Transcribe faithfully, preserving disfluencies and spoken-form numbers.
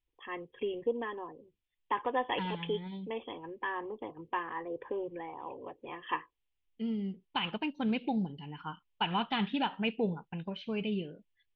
ทานคลีนขึ้นมาหน่อยตักก็จะใส่อ่แค่พริกาไม่ใส่น้ำตาลไม่ใส่น้ำปลาอะไรเพิ่มแล้วแบบเนี้ยค่ะอืมป่านก็เป็นคนไม่ปรุงเหมือนกันนะคะป่านว่าการที่แบบไม่ปรุงอ่ะมันก็ช่วยได้เยอะ